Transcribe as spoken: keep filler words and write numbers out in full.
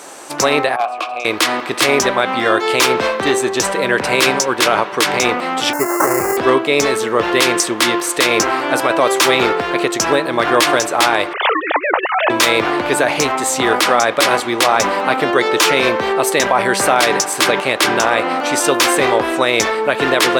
Explain to ascertain, contained it might be arcane. Is it just to entertain, or did I have propane? Did you get Rogaine? Is it ordained, so we abstain? As my thoughts wane, I catch a glint in my girlfriend's eye. Cause I hate to see her cry, but as we lie, I can break the chain. I'll stand by her side, since I can't deny she's still the same old flame, and I can never let